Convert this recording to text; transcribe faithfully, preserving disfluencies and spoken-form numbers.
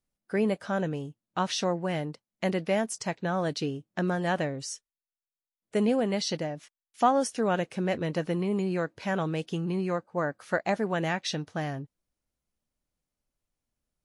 green economy, offshore wind, and advanced technology, among others. The new initiative follows through on a commitment of the new New York panel Making New York Work for Everyone action plan,